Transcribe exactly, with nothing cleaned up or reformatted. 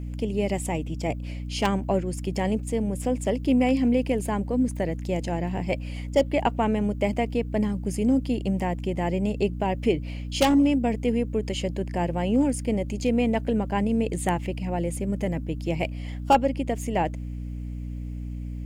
के लिए रसाई दी जाए। शाम और रूस की जानिब से मुसलसल कीमियाई हमले के इल्जाम को मुस्तरद किया जा रहा है, जबकि अक़वाम मुत्तहिदा के पनाह गुज़ीनों की इमदाद के इदारे ने एक बार फिर शाम में बढ़ते हुए पुरतशद्दुद कार्रवाइयों और उसके नतीजे में नकल मकानी में इजाफे के हवाले से मुतनब्बे किया है। खबर की तफसीलात।